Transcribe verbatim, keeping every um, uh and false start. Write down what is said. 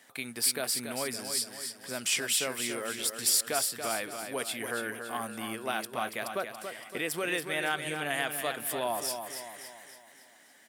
fucking disgusting noises, because I'm sure several of you are just disgusted by what you heard on the last podcast. But it is what it is, man. I'm human. I have fucking flaws.